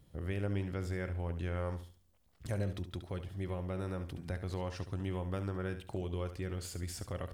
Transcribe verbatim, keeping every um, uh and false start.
véleményvezér, hogy ja, nem tudtuk, hogy mi van benne, nem tudták az alsók, hogy mi van benne, mert egy kódolt ilyen össze-vissza karakter